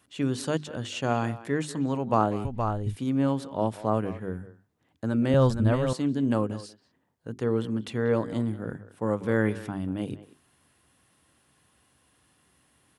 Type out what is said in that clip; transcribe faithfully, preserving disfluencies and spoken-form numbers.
She was such a shy, fearsome little body, the females all flouted her, and the males never seemed to notice that there was material in her for a very fine mate.